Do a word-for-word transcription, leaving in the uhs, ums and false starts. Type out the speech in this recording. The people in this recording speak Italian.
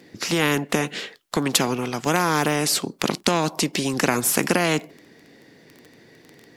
Il cliente cominciavano a lavorare su prototipi in gran segreto.